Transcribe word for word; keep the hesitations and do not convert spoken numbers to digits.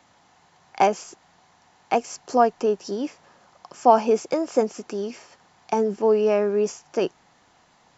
as exploitative for his insensitive and voyeuristic